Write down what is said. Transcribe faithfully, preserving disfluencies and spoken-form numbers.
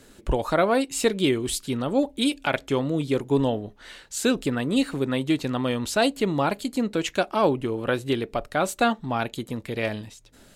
Прохоровой, Сергею Устинову и Артему Ергунову. Ссылки на них вы найдете на моем сайте маркетинг точка аудио в разделе подкаста «Маркетинг и реальность».